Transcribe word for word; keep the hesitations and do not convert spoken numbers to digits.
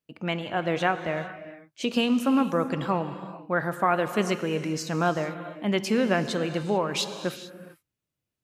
like many others out there. She came from a broken home, where her father physically abused her mother, and the two eventually divorced.